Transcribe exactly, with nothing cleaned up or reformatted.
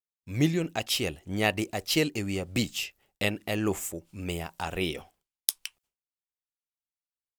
Milion achiel nyadi achiel ewi abich en elufu mia ariyo.